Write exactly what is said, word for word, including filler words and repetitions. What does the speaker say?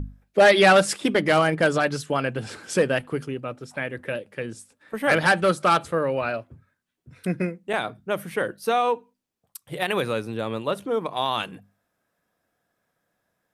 But yeah, let's keep it going because I just wanted to say that quickly about the Snyder Cut because sure. I've had those thoughts for a while. Yeah, no, for sure. So anyways, ladies and gentlemen, let's move on.